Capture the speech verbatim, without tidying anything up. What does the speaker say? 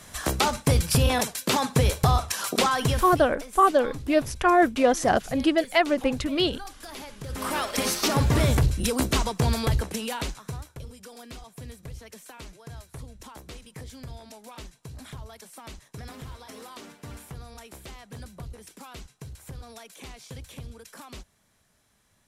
Father, father, you have starved yourself and given everything to me. Feeling like cash, should've came with a comma.